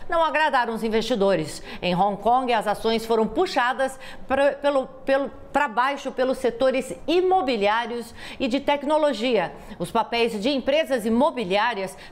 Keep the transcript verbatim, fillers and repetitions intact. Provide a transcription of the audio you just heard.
não agradaram os investidores. Em Hong Kong, as ações foram puxadas pra, pelo, pelo, para baixo pelos setores imobiliários e de tecnologia. Os papéis de empresas imobiliárias